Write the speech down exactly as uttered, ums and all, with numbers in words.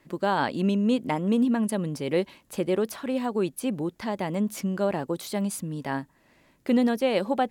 정부가 이민 및 난민 희망자 문제를 제대로 처리하고 있지 못하다는 증거라고 주장했습니다. 그는 어제 호바트